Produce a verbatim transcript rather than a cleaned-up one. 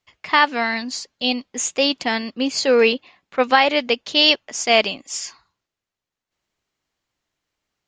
Caverns in Stanton, Missouri provided the cave settings.